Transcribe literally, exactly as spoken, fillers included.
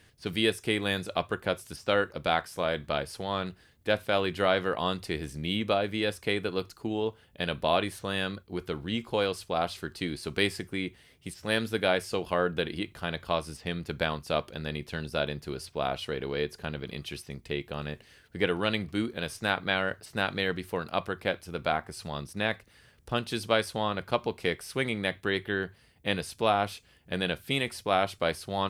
So V S K lands uppercuts to start, a backslide by Swan, Death Valley driver onto his knee by V S K that looked cool, and a body slam with a recoil splash for two. So basically, he slams the guy so hard that it kind of causes him to bounce up, and then he turns that into a splash right away. It's kind of an interesting take on it. We get a running boot and a snapmare, snapmare before an uppercut to the back of Swan's neck. Punches by Swan, a couple kicks, swinging neck breaker, and a splash, and then a Phoenix splash by Swan